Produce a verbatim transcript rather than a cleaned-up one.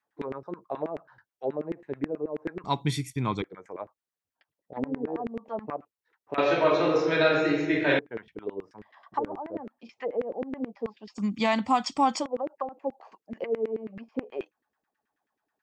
kullanıyorsun ama onların hepsini bir arada alsaydın altmış x bin olacaktı mesela. Hmm, anladım. Parça parça alırsın ve neredeyse x p kaybetmemiş bile olursun. Ama evet. Aynen işte e, onu demeye çalışmıştım. Yani parça parça olarak daha çok e, bir şey e,